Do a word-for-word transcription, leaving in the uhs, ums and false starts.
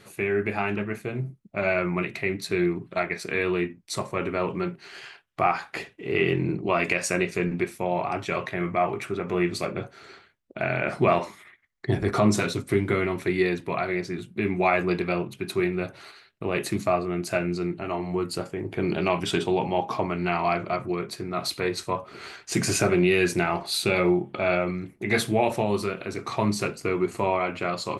theory behind everything um, when it came to, I guess, early software development back in, well, I guess anything before Agile came about, which was, I believe, was like the, uh, well, yeah, the concepts have been going on for years, but I guess it's been widely developed between the, the late twenty tens and, and onwards, I think. And, and obviously it's a lot more common now. I've I've worked in that space for six or seven years now. So um, I guess waterfall as a, as a concept, though, before Agile sort